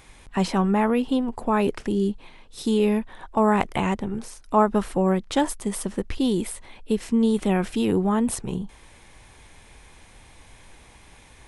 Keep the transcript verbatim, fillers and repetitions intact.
I shall marry him quietly here or at Adams, or before a justice of the peace, if neither of you wants me.